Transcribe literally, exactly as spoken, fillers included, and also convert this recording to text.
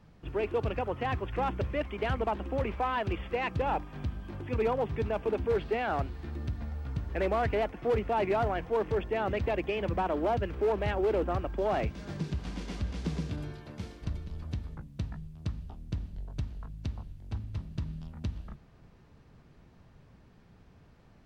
Breaks open a couple of tackles, crossed the fifty, down to about the forty-five, and he's stacked up. It's going to be almost good enough for the first down. And they mark it at the forty-five-yard line for a first down. Make that a gain of about eleven for Matt Widows on the play.